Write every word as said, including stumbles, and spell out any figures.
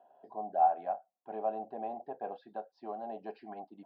secondaria, prevalentemente per ossidazione nei giacimenti di